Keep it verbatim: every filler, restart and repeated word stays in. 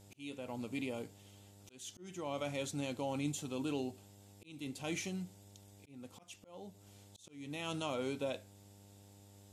hear that on the video. The screwdriver has now gone into the little indentation in the clutch bell, so you now know that